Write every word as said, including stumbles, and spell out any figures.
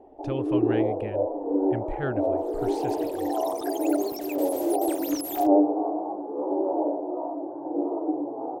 Telephone rang again, imperatively, persistently.